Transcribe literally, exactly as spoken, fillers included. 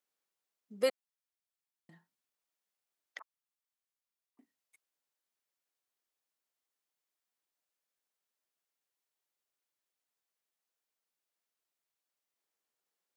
bill